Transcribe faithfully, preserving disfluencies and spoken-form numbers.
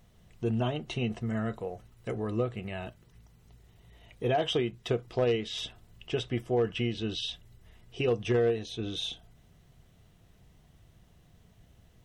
the nineteenth miracle that we're looking at, it actually took place just before Jesus healed Jairus'